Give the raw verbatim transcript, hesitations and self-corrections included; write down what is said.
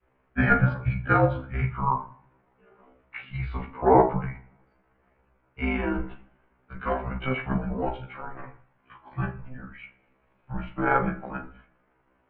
They have this eight thousand acre piece of property, and the government just really wants it for the Clinton years. Bruce Babbitt, Clinton,